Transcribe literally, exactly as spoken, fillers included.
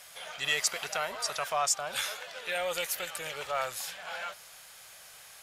Did you expect the time, such a fast time? Yeah, I was expecting it because